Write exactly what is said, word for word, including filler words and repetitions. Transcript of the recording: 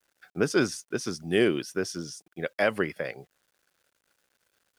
And this is this is news. This is, you know, everything.